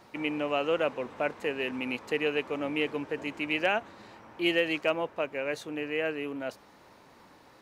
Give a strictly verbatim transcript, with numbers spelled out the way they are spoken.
Innovadora por parte del Ministerio de Economía y Competitividad y dedicamos, para que hagáis una idea, de unas